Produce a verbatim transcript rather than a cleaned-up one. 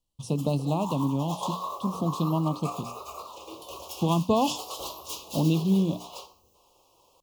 Sur cette base-là, d'améliorer ensuite tout le fonctionnement de l'entreprise. Pour un port, on est venu